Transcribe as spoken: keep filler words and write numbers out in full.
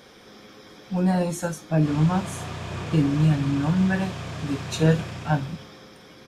Una de esas palomas tenía el nombre de Sher Ali.